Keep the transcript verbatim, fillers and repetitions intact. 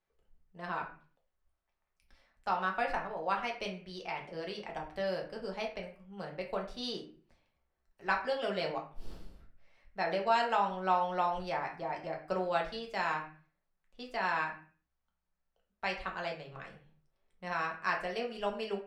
นะคะต่อมาข้อที่สามเขาบอกว่าให้เป็น be an early adopter ก็คือให้เป็นเหมือนเป็นคนที่รับเรื่องเร็วๆอ่ะแบบเรียกว่าลองลองลองอย่าอย่าอย่ากลัวที่จะที่จะไปทำอะไรใหม่ๆนะคะอาจจะเรียกมีล้มมีลุก